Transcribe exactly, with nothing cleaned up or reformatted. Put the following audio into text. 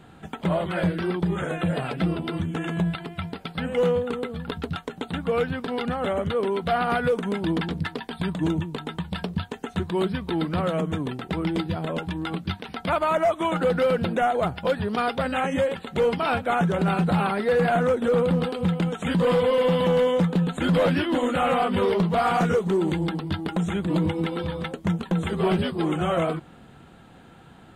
ọmọ ẹlógún ẹrẹ àlówó ní. síkò síkò síkò nọ̀rọ̀ mi ò bá lógun o síkò síkò síkò nọ̀rọ̀ mi ò orí ìjà ọ̀bùrọ̀ bí. babalógun dòdò ń dá wà ó sì máa pẹ́ náyé kò máa ń kájọ láta ayé ẹrójó. síkò síkò síkò nọ̀rọ̀ mi ò bá lógun o síkò síkò síkò nọ̀rọ̀ mi.